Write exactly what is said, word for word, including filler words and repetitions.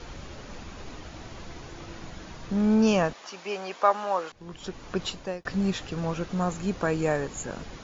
Нет, тебе не поможет. Лучше почитай книжки, может мозги появятся.